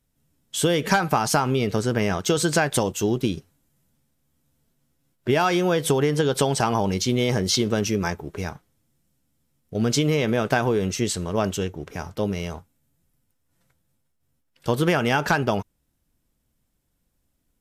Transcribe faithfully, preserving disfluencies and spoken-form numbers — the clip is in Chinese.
所以看法上面，投资朋友就是在走筑底，不要因为昨天这个中长红，你今天很兴奋去买股票。我们今天也没有带会员去什么乱追股票，都没有。投资朋友，你要看懂